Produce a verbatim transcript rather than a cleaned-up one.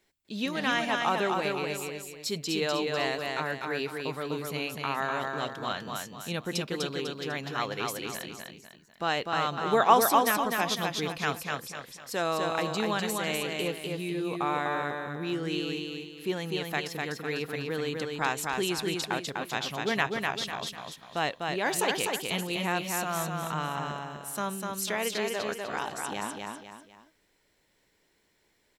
You and, you I, and have I have other ways, ways to deal, to deal with, with our grief over losing our loved ones, ones you know, particularly, you know, particularly during the holiday, holiday season. season. But, but um, we're, also we're also not professional, not professional grief counselors. counselors. So, so I do want to say, say if, if you are really feeling the effects of your grief and really depressed, please reach out to a professional. We're not professionals, but we are psychics, and we have some some strategies that work for us. Yeah.